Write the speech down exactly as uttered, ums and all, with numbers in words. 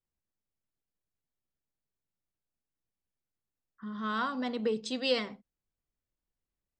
हाँ हाँ, मैंने बेची भी है।